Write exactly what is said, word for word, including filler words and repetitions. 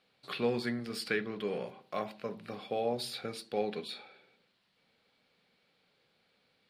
Closing the stable door after the horse has bolted.